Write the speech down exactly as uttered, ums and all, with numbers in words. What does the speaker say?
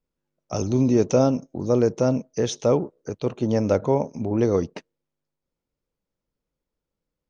Aldundietan, udaletan ez dago etorkinendako bulegorik.